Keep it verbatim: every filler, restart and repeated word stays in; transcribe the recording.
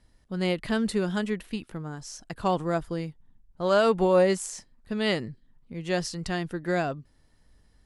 When they had come to a hundred feet from us, I called roughly, "Hello, boys. Come in. You're just in time for grub."